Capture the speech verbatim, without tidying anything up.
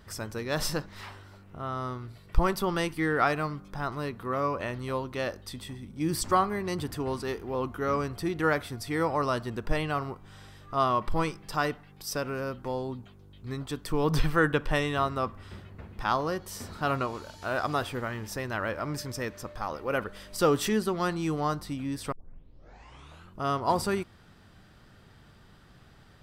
makes sense, I guess. um, points will make your item pantlet grow, and you'll get to, to use stronger ninja tools. It will grow in two directions, hero or legend, depending on uh, point type. Settable ninja tool differ depending on the palette. I don't know. I, I'm not sure if I'm even saying that right. I'm just gonna say it's a palette, whatever. So choose the one you want to use from. Um, also, you